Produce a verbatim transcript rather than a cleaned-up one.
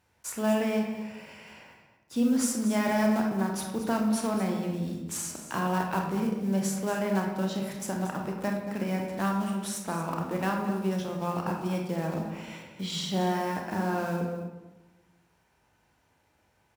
slili tím směrem, nacpu tam co nejvíc, ale aby mysleli na to, že chceme, aby ten klient nám zůstal, aby nám důvěřoval a věděl, že